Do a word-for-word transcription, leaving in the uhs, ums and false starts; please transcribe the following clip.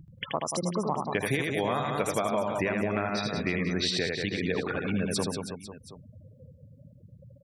trotzdem gewonnen. Der Februar, das war aber auch der Monat, in dem sich der Krieg in der Ukraine zum